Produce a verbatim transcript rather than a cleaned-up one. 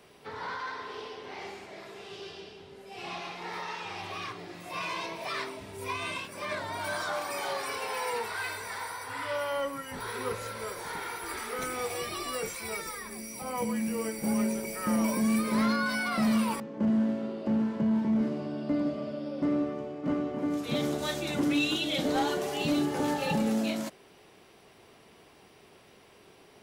How are we doing, boys and girls? We just want you to read and love reading.